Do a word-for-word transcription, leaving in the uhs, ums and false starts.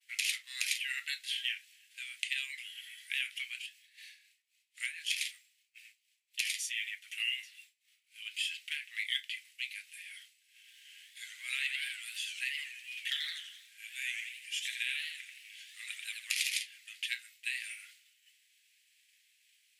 some more Germans yeah. that were killed afterwards. I didn't see them. You didn't see any of the patrols? It was just practically empty when we got there. And what I heard was they were coming, and they skedaddled. I'll never have one lieutenant there.